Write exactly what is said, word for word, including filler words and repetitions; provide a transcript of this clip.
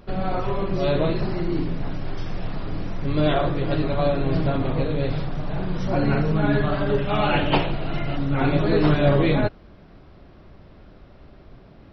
أيضا مما يعرف في حديث قال أنه مستعمل كذا إيش؟ عن يقول ما يرويه